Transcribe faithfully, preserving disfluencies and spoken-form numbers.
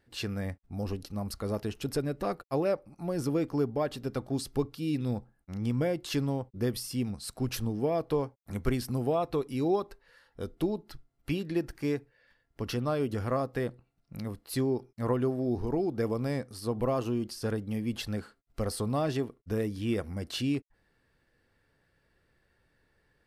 Чи можуть нам сказати, що це не так, але ми звикли бачити таку спокійну Німеччину, де всім скучнувато, пріснувато, і от тут підлітки починають грати в цю рольову гру, де вони зображують середньовічних персонажів, де є мечі.